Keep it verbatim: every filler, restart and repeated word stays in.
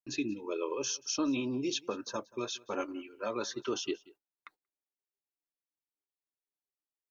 Els plans innovadors són indispensables per a millorar la situació.